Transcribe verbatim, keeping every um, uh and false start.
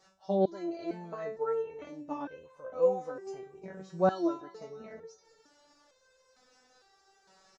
holding in my brain and body for over ten years, well over ten years.